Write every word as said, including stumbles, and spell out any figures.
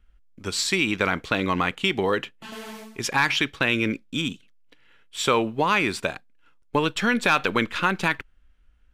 the C that I'm playing on my keyboard is actually playing an E. So why is that? Well, it turns out that when contact